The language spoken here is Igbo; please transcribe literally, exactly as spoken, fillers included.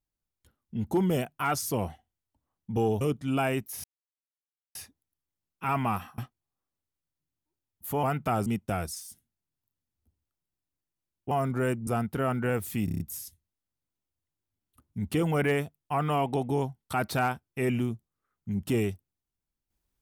Nkume Asọ bụ Northlight ama for one thousand meters, one thousand three hundred feet, nke nwere ọnụọgụgụ kacha elu nke